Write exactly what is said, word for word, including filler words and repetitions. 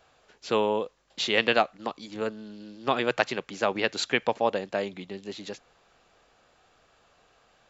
So she ended up not even not even touching the pizza. We had to scrape off all the entire ingredients. Then she just